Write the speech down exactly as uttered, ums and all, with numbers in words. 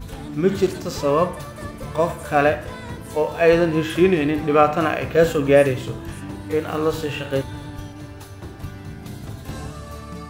ma jirto sabab qof kale oo aydan heshiinaynin dhibaatana ay ka soo gaarayso in alla si shaqeeyo